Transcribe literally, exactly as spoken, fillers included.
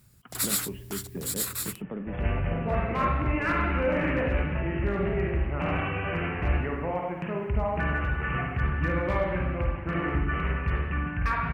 na Costituzione e supervisione.